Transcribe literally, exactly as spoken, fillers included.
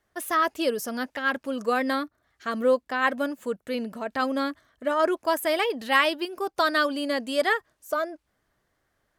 साथीहरूसँग कारपुल गर्न, हाम्रो कार्बन फुटप्रिन्ट घटाउन र अरू कसैलाई ड्राइभिङको तनाउ लिन दिएर सन्